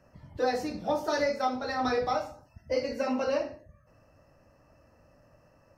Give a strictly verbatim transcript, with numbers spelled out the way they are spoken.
तो ऐसी बहुत सारे एग्जाम्पल है हमारे पास। एक एग्जाम्पल है